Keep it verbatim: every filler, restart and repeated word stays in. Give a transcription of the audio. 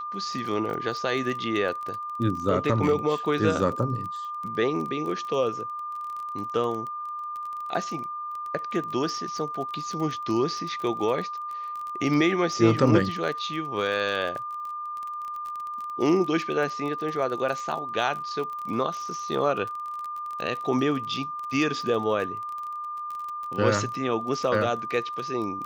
possível, né, eu já saí da dieta. Então tem que comer alguma Exatamente, coisa exatamente. bem bem gostosa. Então, assim, é porque doces são pouquíssimos doces que eu gosto, e mesmo assim Eu muito também. enjoativo, eh um, dois pedacinhos já tô enjoado, agora salgado, se eu nossa senhora, é comer o dia inteiro se der mole. Você É, tem algum é. salgado que é tipo assim,